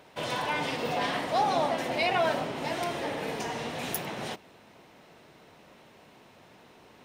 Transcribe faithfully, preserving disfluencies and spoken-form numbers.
Oo, meron. Meron.